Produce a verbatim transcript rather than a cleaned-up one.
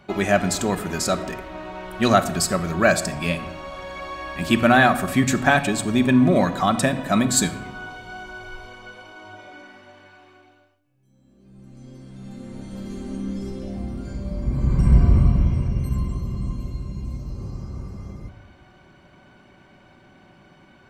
what we have in store for this update. You'll have to discover the rest in-game. And keep an eye out for future patches with even more content coming soon.